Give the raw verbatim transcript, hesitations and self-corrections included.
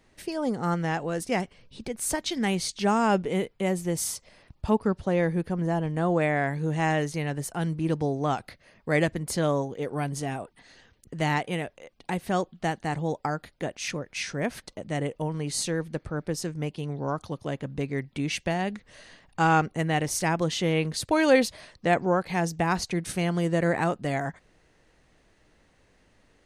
feeling on that was, yeah, he did such a nice job as this poker player who comes out of nowhere, who has, you know, this unbeatable luck right up until it runs out, that, you know, I felt that that whole arc got short shrift, that it only served the purpose of making Rourke look like a bigger douchebag. Um, and that establishing, spoilers, that Rourke has bastard family that are out there.